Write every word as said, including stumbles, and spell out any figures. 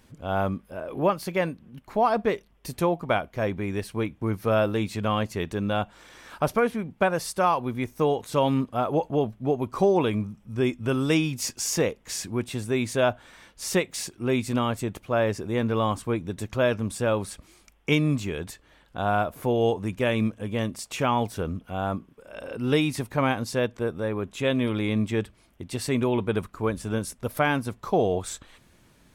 Um, uh, once again, quite a bit to talk about, K B, this week with uh, Leeds United. And uh, I suppose we better start with your thoughts on uh, what, what what we're calling the, the Leeds Six, which is these uh, six Leeds United players at the end of last week that declared themselves injured uh, for the game against Charlton. Um, uh, Leeds have come out and said that they were genuinely injured. It just seemed all a bit of a coincidence. The fans, of course,